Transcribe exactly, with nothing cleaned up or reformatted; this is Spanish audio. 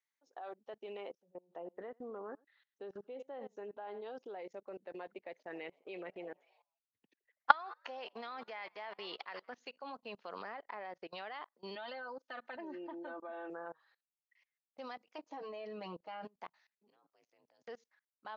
Ahorita tiene sesenta y tres mi mamá. Entonces su fiesta de sesenta años la hizo con temática Chanel, imagínate. Ok, no, ya, ya vi. Algo así como que informal a la señora no le va a gustar para nada. No, para nada. Temática Chanel, me encanta. No, pues entonces vamos